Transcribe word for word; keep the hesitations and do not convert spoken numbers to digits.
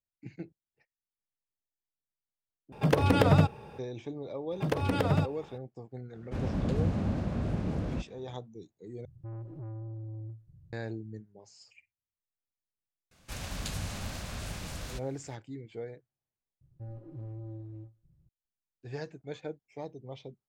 الفيلم الأول الفيلم الأول خلينا متفقين إن المركز الأول مفيش أي حد ينال من مصر. أنا لسه حكيه من شوية. ده في حتة مشهد في حتة مشهد